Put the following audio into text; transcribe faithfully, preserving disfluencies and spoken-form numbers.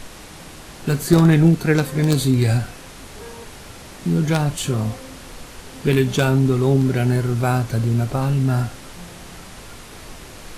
L'azione nutre la frenesia. Io giaccio, veleggiando l'ombra nervata di una palma,